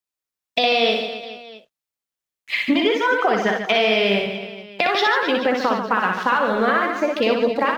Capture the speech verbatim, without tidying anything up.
É... Me diz uma coisa, é... eu já vi o pessoal do Pará falando, ah, não sei o que, eu vou pra